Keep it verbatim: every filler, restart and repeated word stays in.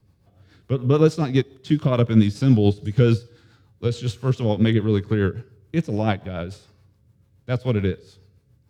But, but let's not get too caught up in these symbols, because let's just, first of all, make it really clear. It's a light, guys. That's what it is.